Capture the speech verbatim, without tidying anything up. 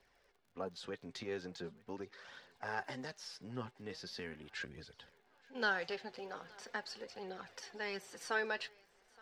blood, sweat and tears into building. Uh, and that's not necessarily true, is it? No, definitely not. Absolutely not. There's so much